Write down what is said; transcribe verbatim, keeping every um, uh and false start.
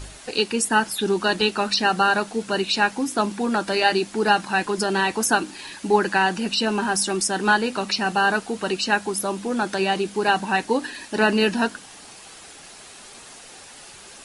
एकैसाथ शुरू गर्ने कक्षा बाह्रको परीक्षाको सम्पूर्ण तयारी पूरा भएको जनाएको छ। बोर्डका अध्यक्ष महाश्रम शर्माले कक्षा बाह्रको परीक्षाको सम्पूर्ण तयारी पूरा भएको र निर्धक